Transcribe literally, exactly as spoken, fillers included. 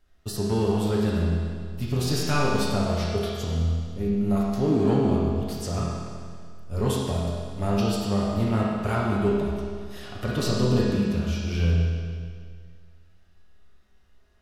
To bolo rozvedené. Ty proste stále ostávaš otcom. Na tvoju rolu otca rozpad manželstva nemá právny dopad. A preto sa dobre pýtaš, že